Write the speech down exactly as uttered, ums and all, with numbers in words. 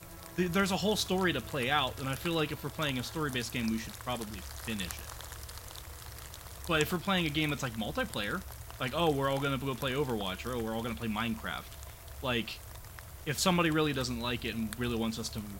there's a whole story to play out, and I feel like if we're playing a story-based game, we should probably finish it. But if we're playing a game that's like multiplayer, like, oh, we're all gonna go play Overwatch, or oh, we're all gonna play Minecraft, like, if somebody really doesn't like it and really wants us to move